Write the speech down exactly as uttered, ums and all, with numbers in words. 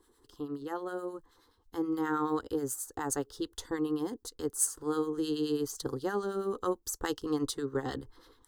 became yellow, and now is, as I keep turning it, it's slowly still yellow, oh, spiking into red.